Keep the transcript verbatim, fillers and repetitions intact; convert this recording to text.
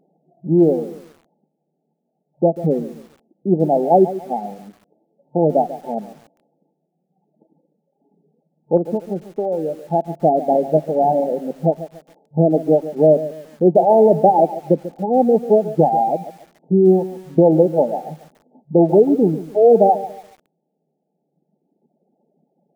years, decades, even a lifetime for that promise. Well, the Christmas story as prophesied by Zechariah in the text Hannah just read is all about the promise of God to deliver us, the waiting for that